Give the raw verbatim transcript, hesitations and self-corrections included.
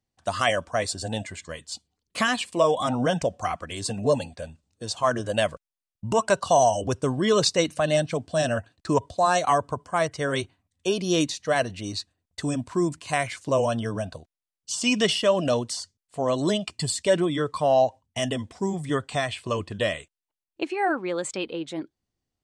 the higher prices and interest rates. Cash flow on rental properties in Wilmington is harder than ever. Book a call with the Real Estate Financial Planner to apply our proprietary eighty-eight strategies to improve cash flow on your rental. See the show notes for a link to schedule your call and improve your cash flow today. If you're a real estate agent